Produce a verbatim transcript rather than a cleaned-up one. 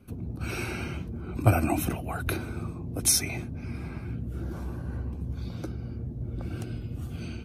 But I don't know if it'll work. Let's see.